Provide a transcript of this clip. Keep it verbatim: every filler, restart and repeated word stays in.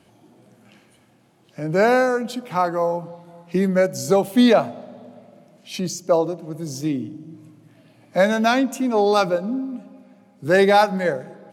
And there in Chicago, he met Zofia. She spelled it with a Z. And in nineteen eleven, they got married.